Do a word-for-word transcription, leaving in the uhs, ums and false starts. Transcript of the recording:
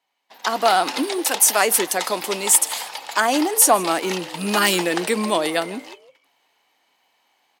Aber mh, verzweifelter Komponist, einen Sommer in meinen Gemäuern.